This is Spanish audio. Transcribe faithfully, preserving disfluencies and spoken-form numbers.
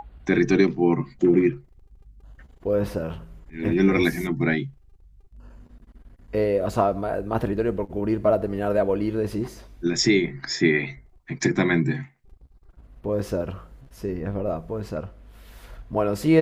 territorio por cubrir. Puede ser. Yo, yo lo relaciono por ahí. Eh, o sea, ma- más territorio por cubrir para terminar de abolir, decís. La- sí, sí, exactamente. Puede ser. Sí, es verdad, puede ser. Bueno, sigue